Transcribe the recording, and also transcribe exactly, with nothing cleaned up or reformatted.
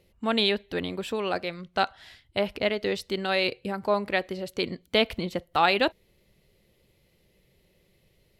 moni juttu niin kuin sullakin, mutta ehkä erityisesti noi ihan konkreettisesti tekniset taidot.